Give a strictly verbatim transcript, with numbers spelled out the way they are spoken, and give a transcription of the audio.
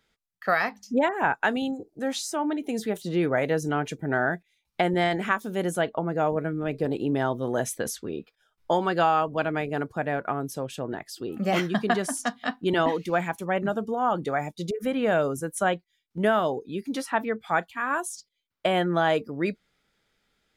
correct? Yeah. I mean, there's so many things we have to do, right, as an entrepreneur. And then half of it is like, oh my God, what am I going to email the list this week? Oh my God, what am I going to put out on social next week? Yeah. And you can just, you know, do I have to write another blog? Do I have to do videos? It's like, no, you can just have your podcast and like re